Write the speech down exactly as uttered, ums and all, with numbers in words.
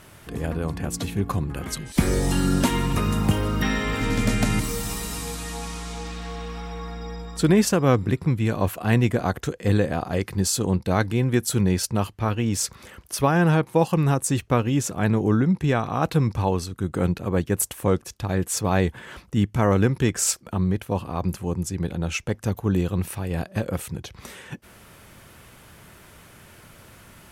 der Erde und herzlich willkommen dazu. Zunächst aber blicken wir auf einige aktuelle Ereignisse und da gehen wir zunächst nach Paris. Zweieinhalb Wochen hat sich Paris eine Olympia-Atempause gegönnt, aber jetzt folgt Teil zwei. Die Paralympics, am Mittwochabend wurden sie mit einer spektakulären Feier eröffnet.